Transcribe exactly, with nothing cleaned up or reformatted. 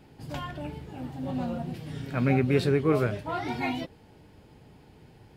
আপনি কি বিয়ে শাদী করবেন?